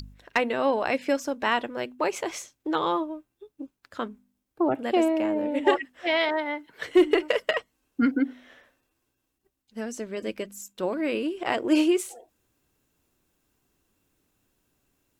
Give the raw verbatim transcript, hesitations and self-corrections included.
I know. I feel so bad. I'm like, Moises, no. Come. Let us gather. That was a really good story, at least.